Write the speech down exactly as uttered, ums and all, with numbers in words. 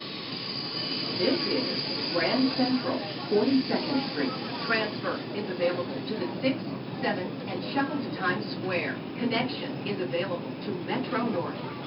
This is Grand Central, forty-second Street. Transfer is available to the six, seven, and shuttle to Times Square. Connection is available to Metro North.